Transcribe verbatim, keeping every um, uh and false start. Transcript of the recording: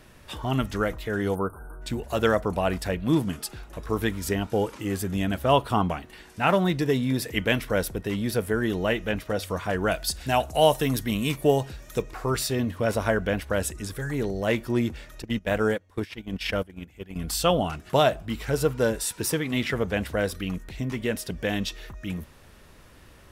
ton of direct carryover to other upper body type movements. A perfect example is in the N F L Combine. Not only do they use a bench press, but they use a very light bench press for high reps. Now, all things being equal, the person who has a higher bench press is very likely to be better at pushing and shoving and hitting and so on. But because of the specific nature of a bench press being pinned against a bench, being